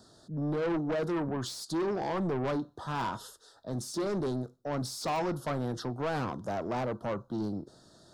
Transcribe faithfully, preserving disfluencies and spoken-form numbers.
know whether we're still on the right path and standing on solid financial ground, that latter part being